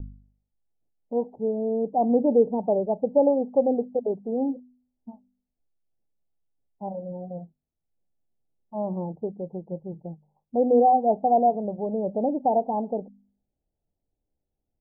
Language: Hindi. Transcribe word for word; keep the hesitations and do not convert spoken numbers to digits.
ओके, तो अब मुझे देखना पड़ेगा फिर। चलो इसको मैं लिख के देती हूँ। हाँ हाँ हाँ, ठीक है ठीक है ठीक है। भाई मेरा वैसा वाला वो नहीं होता ना कि सारा काम करके